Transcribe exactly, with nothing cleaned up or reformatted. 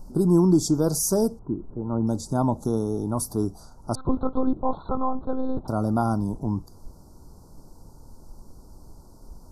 I primi undici versetti, e noi immaginiamo che i nostri ascoltatori possano anche avere tra le mani un